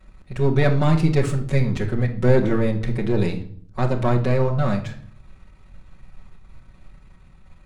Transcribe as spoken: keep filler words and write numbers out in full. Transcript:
It will be a mighty different thing to commit burglary in Piccadilly, either by day or night.